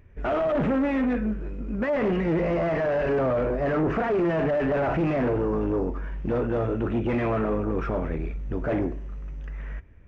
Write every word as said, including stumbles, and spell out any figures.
Allora, bene, erano, erano frai della fine do, do, do, do chi tenevano lo sorghi, lo cagliù.